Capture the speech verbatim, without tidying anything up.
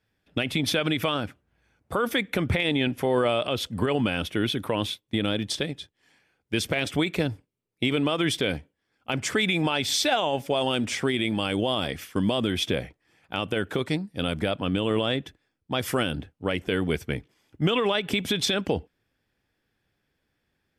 nineteen seventy-five. Perfect companion for uh, us grill masters across the United States. This past weekend, even Mother's Day, I'm treating myself while I'm treating my wife for Mother's Day. Out there cooking, and I've got my Miller Lite, my friend, right there with me. Miller Lite keeps it simple.